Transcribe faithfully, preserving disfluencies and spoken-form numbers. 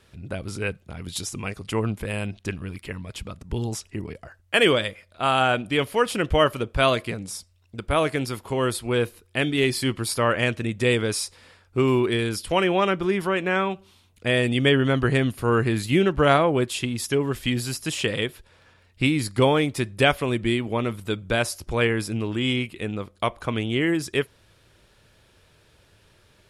And that was it. I was just a Michael Jordan fan. Didn't really care much about the Bulls. Here we are. Anyway, um, the unfortunate part for the Pelicans, the Pelicans, of course, with N B A superstar Anthony Davis, who is twenty-one, I believe, right now. And you may remember him for his unibrow, which he still refuses to shave. He's going to definitely be one of the best players in the league in the upcoming years. If